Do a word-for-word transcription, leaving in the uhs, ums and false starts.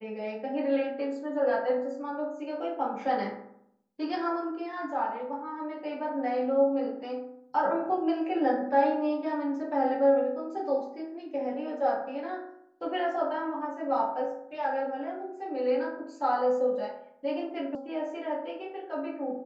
गए, कहीं रिलेटिव्स में चल जाते हैं, जैसे मान लो किसी का कोई फंक्शन है, ठीक है, हम उनके यहाँ जा रहे हैं, वहां हमें कई बार नए लोग मिलते हैं और उनको मिलके लगता ही नहीं कि हम इनसे पहले बार मिले, तो उनसे दोस्ती इतनी गहरी हो जाती है ना। तो फिर ऐसा होता है हम वहां से वापस भी आ गए, भले हम उनसे मिले ना कुछ साल ऐसे हो जाए, लेकिन फिर भी दोस्ती ऐसी रहती है कि फिर कभी टूटती